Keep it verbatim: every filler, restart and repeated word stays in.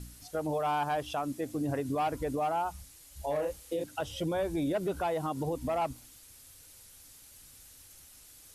क्रम हो रहा है शांति कुंज हरिद्वार के द्वारा, और एक अश्वमेध यज्ञ का यहाँ बहुत बड़ा